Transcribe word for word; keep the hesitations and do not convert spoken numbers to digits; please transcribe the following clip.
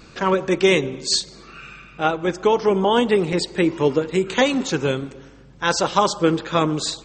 how it begins, uh, with God reminding his people that he came to them as a husband comes